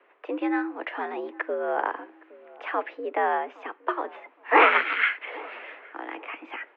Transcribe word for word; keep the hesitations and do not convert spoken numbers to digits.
今天呢，我穿了一个俏皮的小豹子，我来看一下。